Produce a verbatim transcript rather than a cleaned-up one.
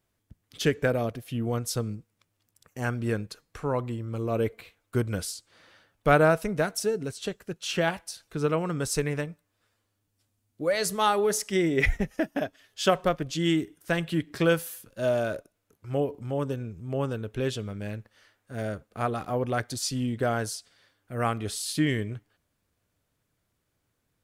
check that out if you want some ambient, proggy, melodic goodness. But uh, I think that's it. Let's check the chat because I don't want to miss anything. Where's my whiskey? Shot Papa G. Thank you, Cliff. Uh, more, more than, more than a pleasure, my man. Uh, I, I would like to see you guys around here soon.